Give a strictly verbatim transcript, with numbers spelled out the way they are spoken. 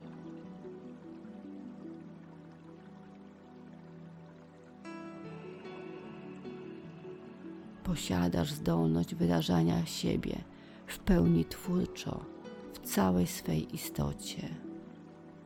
Posiadasz zdolność wyrażania siebie w pełni twórczo, w całej swej istocie.